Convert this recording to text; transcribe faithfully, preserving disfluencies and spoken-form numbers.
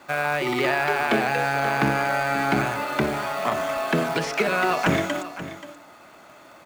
Uh, yeah. Uh, let's go.